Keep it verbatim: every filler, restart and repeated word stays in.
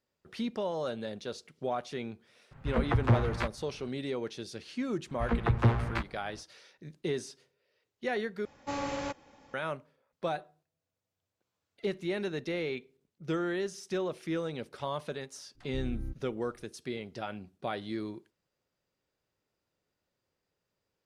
people, and then just watching, you know, even whether it's on social media, which is a huge marketing thing for you guys, is, yeah, you're good around, but at the end of the day, there is still a feeling of confidence in the work that's being done by you